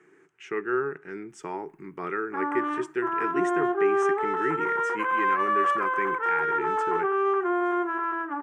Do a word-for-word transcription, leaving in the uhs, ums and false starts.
sugar and salt and butter, and like it's just they're at least they're basic ingredients, you, you know, and there's nothing added into it.